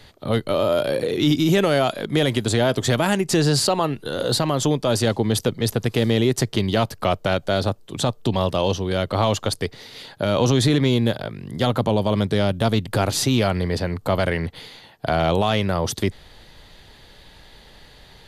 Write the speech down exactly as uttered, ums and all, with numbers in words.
Hienoja, mielenkiintoisia ajatuksia. Vähän itse asiassa saman, samansuuntaisia kuin mistä, mistä tekee mieli itsekin jatkaa. Tämä, tämä sattumalta osui aika hauskasti. Osui silmiin jalkapallovalmentaja David Garcian nimisen kaverin lainaus Twitterissä.